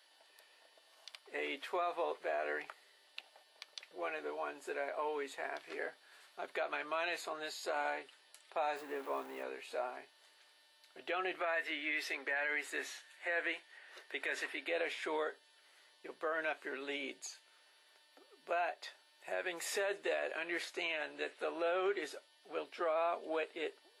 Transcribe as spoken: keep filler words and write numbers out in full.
a twelve volt battery, one of the ones that I always have here. I've got my minus on this side, positive on the other side. I don't advise you using batteries this heavy, because if you get a short, you'll burn up your leads. But having said that, understand that the load is will draw what it